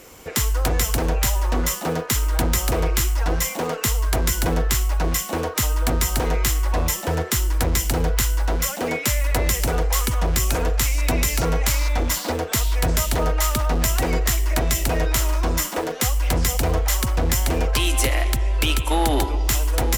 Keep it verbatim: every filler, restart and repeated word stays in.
D J Piku